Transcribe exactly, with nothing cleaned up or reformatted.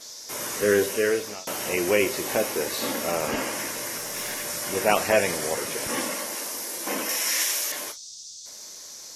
There is there is not a way to cut this uh, without having a water jet.